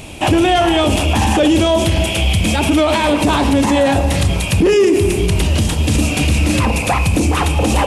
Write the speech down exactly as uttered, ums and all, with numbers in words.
Delirium. So you know, that's a little advertisement there. Peace.